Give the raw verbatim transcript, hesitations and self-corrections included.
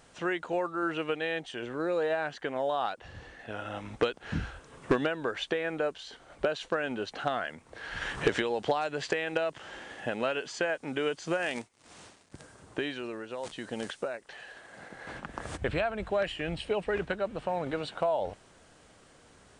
three quarters of an inch is really asking a lot. Um, but remember, stand-up's best friend is time. If you'll apply the stand-up and let it set and do its thing, these are the results you can expect. If you have any questions, feel free to pick up the phone and give us a call.